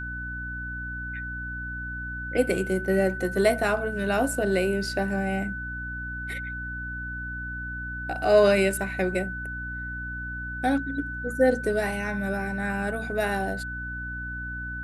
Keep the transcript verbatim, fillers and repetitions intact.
ايه ده؟ ايه ده؟ ده ده تلاتة عمرو بن العاص ولا ايه؟ مش فاهمة يعني. اه هي صح بجد. انا خلاص خسرت بقى يا عم، بقى انا هروح بقى.